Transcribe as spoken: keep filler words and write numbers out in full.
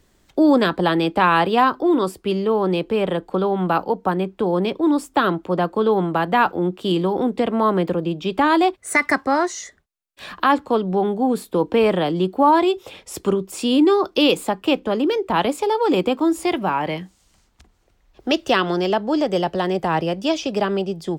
una planetaria, uno spillone per colomba o panettone, uno stampo da colomba da un chilo, un termometro digitale, sac à poche, alcol buon gusto per liquori, spruzzino e sacchetto alimentare se la volete conservare. Mettiamo nella bolla della planetaria dieci grammi di zucchero,